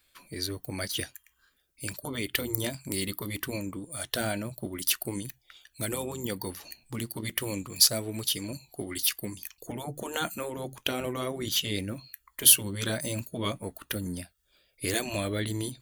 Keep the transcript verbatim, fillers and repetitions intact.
ez'oku makya. Enkuba etonnya ng'eri ku bitundu ataano ku buli kikumi nga n'obunnyogovu buli ku bitundu nsanvu mu kimu ku buli kikumi. Ku Lwokuna n'Olwokutaano lwa wiiki eno tusuubira enkuba okutonnya era mmwe abalimi